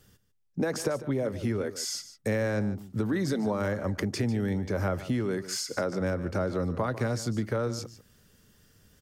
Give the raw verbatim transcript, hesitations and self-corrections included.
Next up, we have Helix. And the reason why I'm continuing to have Helix as an advertiser on the podcast is because